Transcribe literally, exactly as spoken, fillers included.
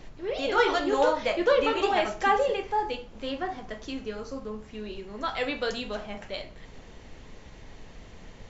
they don't even know that they really have a kids. Sekali later they they even have the kids they also don't feel it you know not everybody will have that